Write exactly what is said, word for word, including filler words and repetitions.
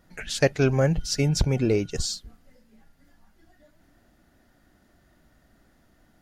settlement since Middle Ages.